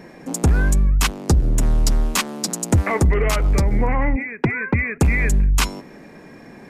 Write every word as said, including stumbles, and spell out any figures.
Обратно, мам.